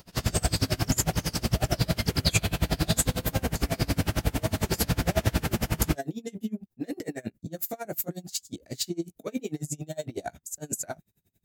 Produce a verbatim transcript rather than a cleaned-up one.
Tunani na biyu, nan da nan ya fara farin ciki ashe ƙwai ne na zinariya tsantsa.